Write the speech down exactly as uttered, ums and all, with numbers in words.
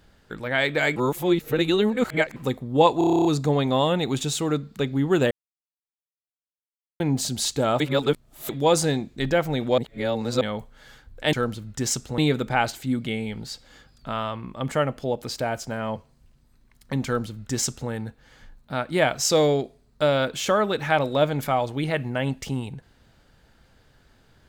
Like, I, I like, what was going on? It was just sort of, like, we were there doing some stuff. It wasn't, it definitely wasn't, you know, in terms of discipline of the past few games. Um, I'm trying to pull up the stats now in terms of discipline. Uh, yeah, so uh, Charlotte had eleven fouls. We had nineteen.